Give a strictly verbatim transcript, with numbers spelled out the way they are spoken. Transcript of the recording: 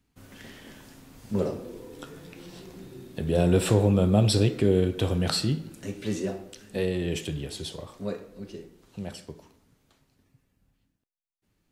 Voilà. Eh bien, le forum Mamsrick te remercie. Avec plaisir. Et je te dis à ce soir. Ouais, ok. Merci beaucoup.